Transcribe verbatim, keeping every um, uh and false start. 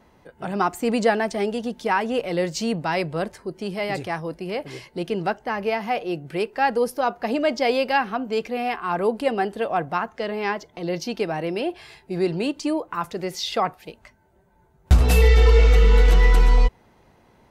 और हम आपसे भी जानना चाहेंगे कि क्या ये एलर्जी बाय बर्थ होती है या क्या होती है, लेकिन वक्त आ गया है एक ब्रेक का। दोस्तों आप कहीं मत जाइएगा, हम देख रहे हैं आरोग्य मंत्र और बात कर रहे हैं आज एलर्जी के बारे में। We will meet you after this short break.